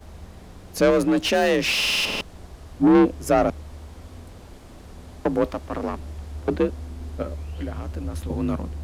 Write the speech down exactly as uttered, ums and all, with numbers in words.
Це означає, що ми зараз робота парламенту буде полягати на слугу народу.